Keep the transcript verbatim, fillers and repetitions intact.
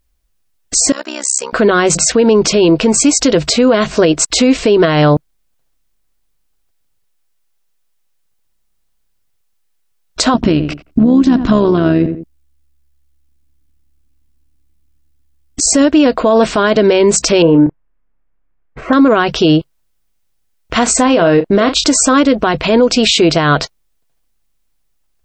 Serbia's synchronized swimming team consisted of two athletes, two female. Topic: Water polo. Serbia qualified a men's team. Thumariki. Paseo, match decided by penalty shootout.